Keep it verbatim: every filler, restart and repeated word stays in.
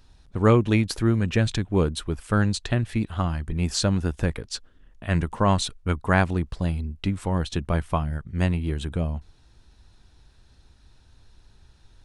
The road leads through majestic woods with ferns ten feet high beneath some of the thickets, and across a gravelly plain deforested by fire many years ago.